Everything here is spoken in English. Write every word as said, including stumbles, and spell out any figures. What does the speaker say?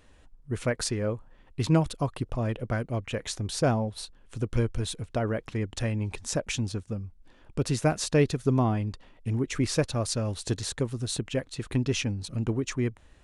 Reflexio is not occupied about objects themselves for the purpose of directly obtaining conceptions of them, but is that state of the mind in which we set ourselves to discover the subjective conditions under which we